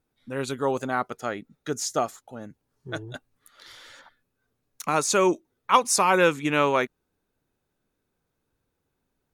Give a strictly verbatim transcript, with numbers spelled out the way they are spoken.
There's a girl with an appetite. Good stuff, Quinn. Mm-hmm. uh, so outside of, you know, like